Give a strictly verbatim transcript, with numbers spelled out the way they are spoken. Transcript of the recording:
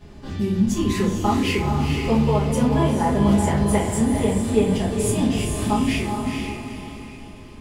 云技术方式，通过将未来的梦想在今天变成现实的方式。